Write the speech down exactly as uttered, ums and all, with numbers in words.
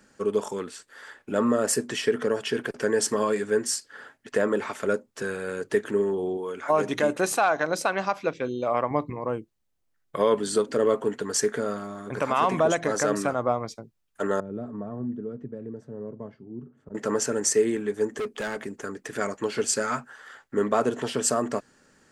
رضا خالص. لما سبت الشركة رحت شركة تانية اسمها اي ايفنتس، بتعمل حفلات آه، تكنو اه، والحاجات دي دي. كانت لسه كان لسه عاملين حفله في الاهرامات من قريب. اه بالظبط، انا بقى كنت ماسكها، انت كانت حفلة معاهم تكنو بقالك اسمها كام زمنة. سنه بقى مثلا؟ انا لا معاهم دلوقتي بقالي مثلا اربع شهور. فانت مثلا سي الايفنت بتاعك انت متفق على اتناشر ساعة، من بعد ال اتناشر ساعة انت